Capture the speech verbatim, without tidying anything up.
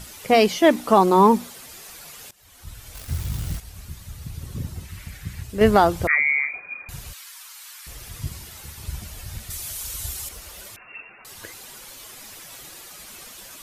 Okej, okay, szybko, no. Wywal to.